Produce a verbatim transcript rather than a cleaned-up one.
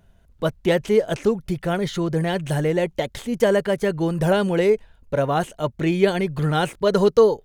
पत्त्याचे अचूक ठिकाण शोधण्यात झालेल्या टॅक्सी चालकाच्या गोंधळामुळे प्रवास अप्रिय आणि घृणास्पद होतो.